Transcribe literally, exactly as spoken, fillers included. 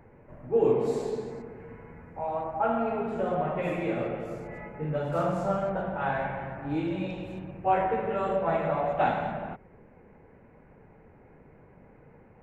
goods or unused materials in the concerned at any particular point of time.